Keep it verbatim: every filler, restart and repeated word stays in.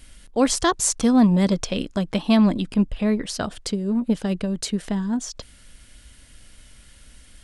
Or stop still and meditate, like the Hamlet you compare yourself to if I go too fast.